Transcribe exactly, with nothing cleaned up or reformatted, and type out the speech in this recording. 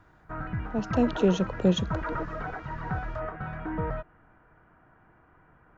поставь чижик пыжик.